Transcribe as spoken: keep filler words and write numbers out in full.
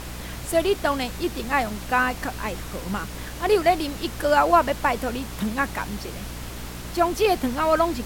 所以你当然一定要用加较爱喝嘛。啊，你有咧啉一哥啊，我要拜托你糖仔含一下。将即个糖仔我拢是